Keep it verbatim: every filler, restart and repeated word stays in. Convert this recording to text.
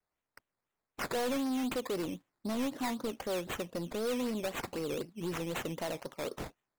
Starting in antiquity, many concrete curves have been thoroughly investigated using a synthetic approach.